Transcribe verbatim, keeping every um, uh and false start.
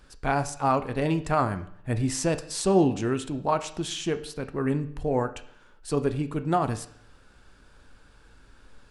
pass out at any time, and he set soldiers to watch the ships that were in port, so that he could not escape.